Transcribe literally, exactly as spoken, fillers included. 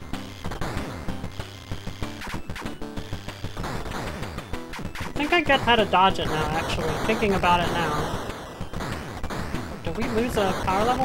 I think I get how to dodge it now, actually, thinking about it now. Did we lose a power level?